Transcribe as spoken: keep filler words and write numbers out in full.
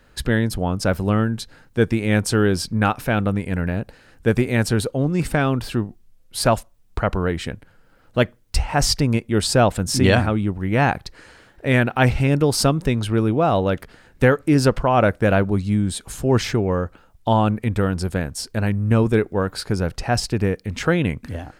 experience once. I've learned that the answer is not found on the internet, that the answer is only found through self-preparation, like testing it yourself and seeing yeah. how you react. And I handle some things really well. Like there is a product that I will use for sure on endurance events. And I know that it works because I've tested it in training. Yeah.